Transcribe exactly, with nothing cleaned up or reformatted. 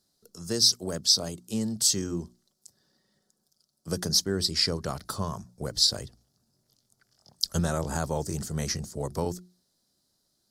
this website into the conspiracy show dot com website, and that'll have all the information for both